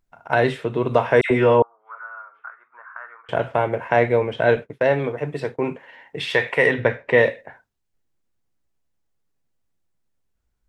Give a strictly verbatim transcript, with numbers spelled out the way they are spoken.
عايش في دور ضحية وأنا مش عاجبني حالي ومش عارف أعمل حاجة ومش عارف إيه، فاهم؟ ما بحبش أكون الشكاء البكاء.